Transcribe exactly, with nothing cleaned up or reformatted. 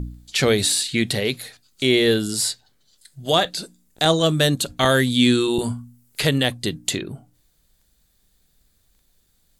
choice you take is, what element are you connected to?